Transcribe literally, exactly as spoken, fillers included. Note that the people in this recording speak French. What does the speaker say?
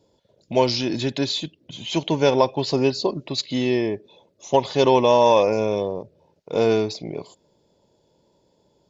Moi, j'ai- j'étais su- surtout vers la Costa del Sol, tout ce qui est Fuengirola, euh, euh,